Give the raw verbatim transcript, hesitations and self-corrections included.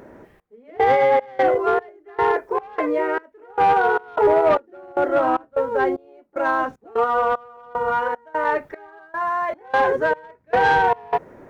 Ехать до коня траву, дорогу за ней простого, такая закат.